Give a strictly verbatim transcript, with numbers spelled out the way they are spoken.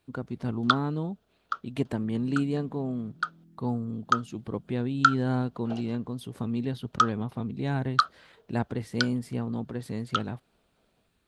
un capital humano y que también lidian con, con, con su propia vida, con, lidian con su familia, sus problemas familiares, la presencia o no presencia de la